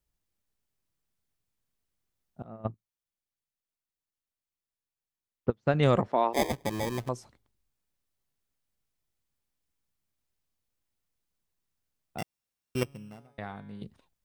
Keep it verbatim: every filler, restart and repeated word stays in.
اه. طب ثانية، هو رفعها لك ولا ايه اللي حصل؟ لك ان انا يعني